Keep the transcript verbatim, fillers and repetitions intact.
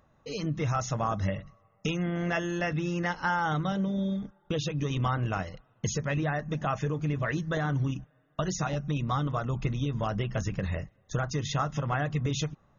इंतहा सवाब है। इन्नल्लज़ीना आमनू, बेशक जो ईमान लाए। इससे पहली आयत में काफिरों के लिए वईद बयान हुई और इस आयत में ईमान वालों के लिए वादे का जिक्र है। चुनांचे इरशाद फरमाया कि बेशक